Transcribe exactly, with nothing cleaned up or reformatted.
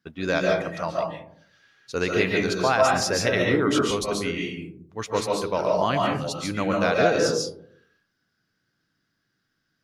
So do that, and come tell me. So they so came they to this class, class and said, hey, we were supposed to be, we're supposed to develop mindfulness. Do you know what that is?